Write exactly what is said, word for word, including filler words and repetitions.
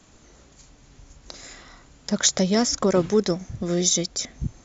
так что я скоро буду выжить